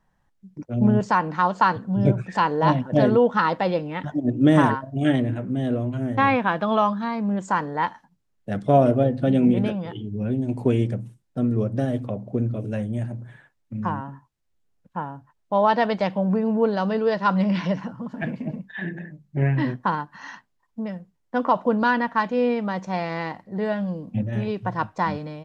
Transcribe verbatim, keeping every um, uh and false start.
มือเออสั่นเท้าสั่นมือสั่นแล้วใช่ใช่เจอลูกหายไปอย่างเงี้ยใช่แม่ค่ะร้องไห้นะครับแม่ร้องไห้ใช่เลยค่ะต้องร้องไห้มือสั่นแล้วแต่พ่อก็ก็ยังอยู่มีสติไม่นิ่งอ่ะอยู่ยังคุยกับตำรวจได้ขอบคุณขอบอะไรเงี้ยครับอืม ค่ะค่ะเพราะว่าถ้าเป็นใจคงวิ่งวุ่นแล้วไม่รู้จะทำยังไงแล้ว อืมค่ะเนี่ยต้องขอบคุณมากนะคะที่มาแชร์เรื่องได้ที่ประทับใจใน